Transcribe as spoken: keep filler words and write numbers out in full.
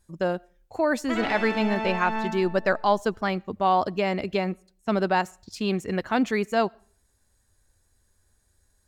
the courses and everything that they have to do, but they're also playing football again against some of the best teams in the country. So